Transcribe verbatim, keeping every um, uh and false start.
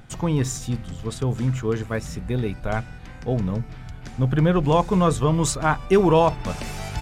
Desconhecidos. Você ouvinte hoje vai se deleitar ou não. No primeiro bloco nós vamos à Europa.